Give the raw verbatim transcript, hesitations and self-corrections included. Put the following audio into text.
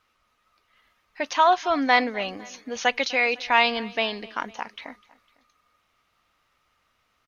Her telephone then rings, the secretary trying in vain to contact her.